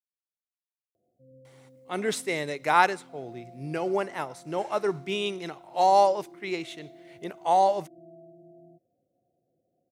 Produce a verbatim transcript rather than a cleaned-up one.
Understand that God is holy. No one else, no other being in all of creation, in all of